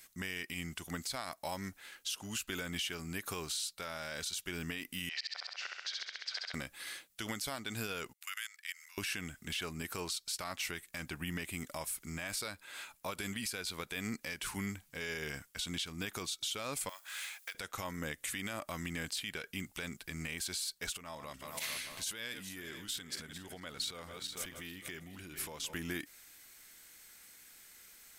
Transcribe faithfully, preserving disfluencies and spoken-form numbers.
med en dokumentar om skuespilleren Nichelle Nichols, der altså spillede med i dokumentaren. Den hedder Women in Motion, Nichelle Nichols, Star Trek and the Remaking of NASA, og den viser altså, hvordan at hun, øh, altså Nichelle Nichols, sørgede for, at der kom øh, kvinder og minoriteter ind blandt øh, N A S A's astronauter. Desværre i øh, udsendelsen af Det Nye Rumalder, så fik vi ikke øh, mulighed for at spille